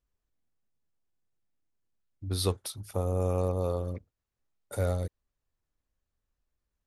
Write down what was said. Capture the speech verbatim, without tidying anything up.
بالظبط. ف